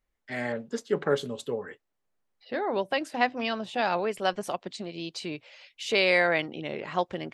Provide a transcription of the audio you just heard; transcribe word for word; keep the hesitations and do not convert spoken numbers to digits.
and just your personal story. Sure. Well, thanks for having me on the show. I always love this opportunity to share and, you know, help and